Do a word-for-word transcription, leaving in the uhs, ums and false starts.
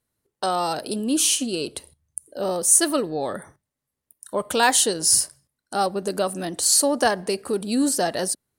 uh, initiate a civil war or clashes uh, with the government so that they could use that as